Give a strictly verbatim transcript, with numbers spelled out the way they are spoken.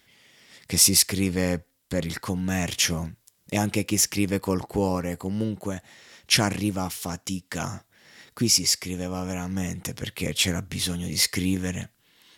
che si scrive per il commercio, e anche chi scrive col cuore comunque ci arriva a fatica. Qui si scriveva veramente perché c'era bisogno di scrivere,